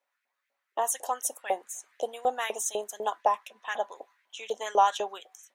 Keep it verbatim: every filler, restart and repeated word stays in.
As a consequence, the newer magazines are not back-compatible due to their larger width.